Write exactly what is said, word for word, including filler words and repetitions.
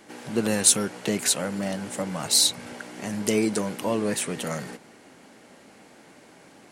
The desert takes our men from us, and they don't always return.